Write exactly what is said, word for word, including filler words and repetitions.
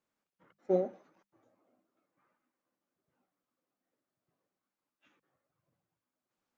four,